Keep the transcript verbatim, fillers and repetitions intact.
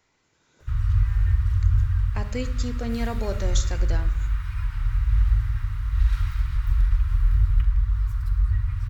А ты типа не работаешь тогда